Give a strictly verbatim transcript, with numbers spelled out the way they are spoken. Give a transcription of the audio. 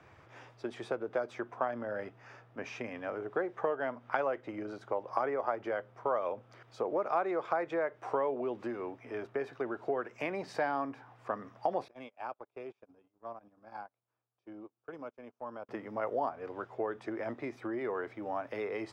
since you said that that's your primary machine. Now, there's a great program I like to use. It's called Audio Hijack Pro. So what Audio Hijack Pro will do is basically record any sound from almost any application that you run on your Mac to pretty much any format that you might want. It'll record to M P three, or if you want A A